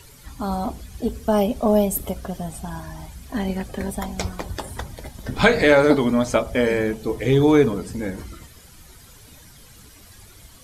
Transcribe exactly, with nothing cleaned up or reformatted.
あ、いっぱい応援してください。ありがとうございます。はい、えー、ありがとうございました。えっと、エーオーエー のですね、